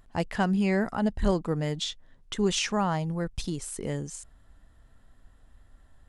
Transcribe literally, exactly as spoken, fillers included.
I come here on a pilgrimage to a shrine where peace is.